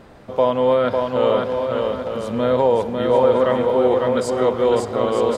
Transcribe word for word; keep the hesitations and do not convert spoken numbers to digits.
Pánové, z mého bývalého ranku dneska byl